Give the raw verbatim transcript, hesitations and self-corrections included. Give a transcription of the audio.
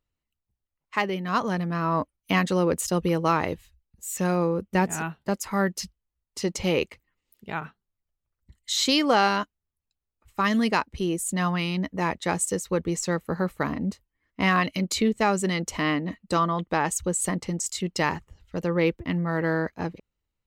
Had they not let him out, Angela would still be alive. So that's yeah. that's hard to, to take. Yeah. Sheila finally got peace knowing that justice would be served for her friend. And in two thousand ten, Donald Bess was sentenced to death for the rape and murder of